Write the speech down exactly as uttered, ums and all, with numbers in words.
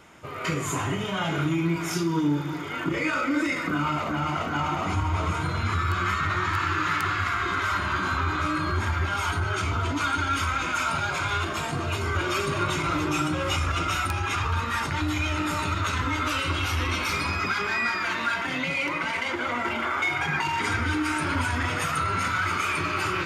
Sali nga remix su Mega Music na na na